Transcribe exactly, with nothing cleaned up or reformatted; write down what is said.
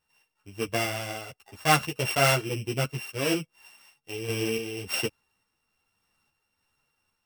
ובתקופה הכי קשה למדינת ישראל, ש...